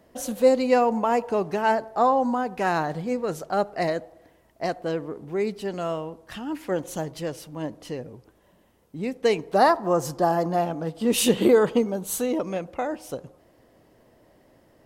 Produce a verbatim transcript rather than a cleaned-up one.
This video Michael got, oh my God, he was up at, at the regional conference I just went to. You think that was dynamic, you should hear him and see him in person.